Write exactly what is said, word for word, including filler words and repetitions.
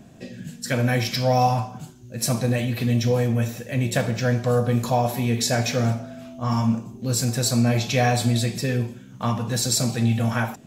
It's got a nice draw. It's something that you can enjoy with any type of drink, bourbon, coffee, et cetera. Um, listen to some nice jazz music too, uh, but this is something you don't have to